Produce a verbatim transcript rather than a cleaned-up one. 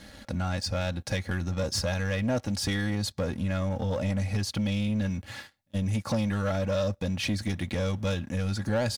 the night, so I had to take her to the vet Saturday. Nothing serious, but, you know, a little antihistamine, and, and he cleaned her right up, and she's good to go, but it was aggressive.